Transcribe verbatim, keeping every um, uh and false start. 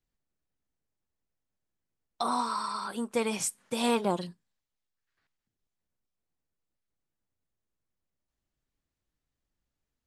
Oh, Interstellar.